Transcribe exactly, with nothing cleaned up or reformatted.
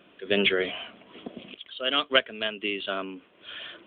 of injury. So I don't recommend these um,